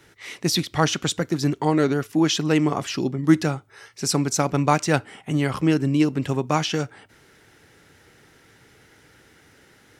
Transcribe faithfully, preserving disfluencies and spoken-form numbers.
This week's Parsha perspective is in honor of the Refuah Shalema of Shaul ben Brita, Sason Betzal ben Batya, and Yerachmiel Daniel ben Tova Basha.